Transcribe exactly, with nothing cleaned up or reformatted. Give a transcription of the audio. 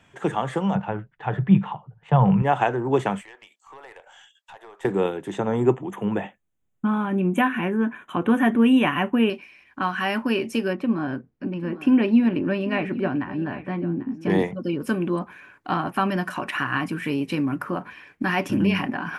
特长生啊，它它是必考的。像我们家孩子如果想学理科类的，他就这个就相当于一个补充呗。啊，你们家孩子好多才多艺啊，还会啊，还会这个这么那个，听着音乐理论应该也是比较难的，但你像你对，说的有这么多呃方面的考察，就是这门课，那还挺厉害嗯。的。